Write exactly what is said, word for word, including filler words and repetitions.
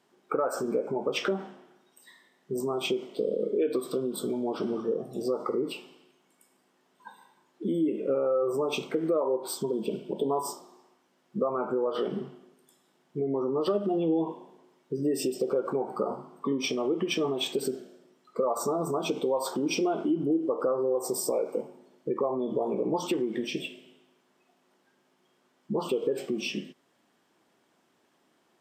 красненькая кнопочка. Значит, эту страницу мы можем уже закрыть. И, значит, когда вот, смотрите, вот у нас данное приложение. Мы можем нажать на него. Здесь есть такая кнопка включена-выключена. Значит, если красная, значит у вас включено и будет показываться сайты, рекламные баннеры. Можете выключить. Можете опять включить.